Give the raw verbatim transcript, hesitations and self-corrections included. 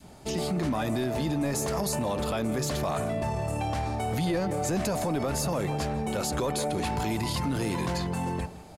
Gemeinde Wiedenest aus Nordrhein-Westfalen. Wir sind davon überzeugt, dass Gott durch Predigten redet.